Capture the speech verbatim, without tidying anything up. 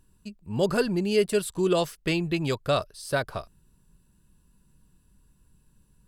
Mughal miniature school of painting యొక్క శాఖ.